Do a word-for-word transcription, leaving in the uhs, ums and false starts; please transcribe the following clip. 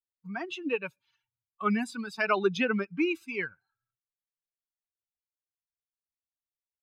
mentioned it if Onesimus had a legitimate beef here.